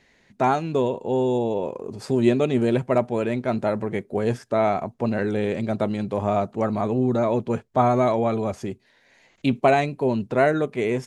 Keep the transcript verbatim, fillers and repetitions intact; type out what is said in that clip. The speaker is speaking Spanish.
o subiendo niveles para poder encantar, porque cuesta ponerle encantamientos a tu armadura o tu espada o algo así. Y para encontrar lo que es